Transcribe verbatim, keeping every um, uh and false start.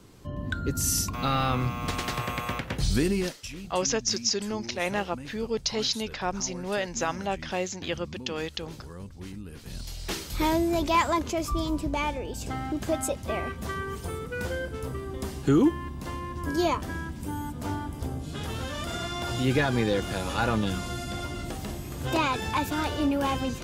Jetzt, ähm... Außer zur Zündung kleinerer Pyrotechnik haben sie nur in Sammlerkreisen ihre Bedeutung. How do they get electricity into batteries? Who puts it there? Who? Yeah. You got me there, pal. I don't know. Dad, I thought you knew everything.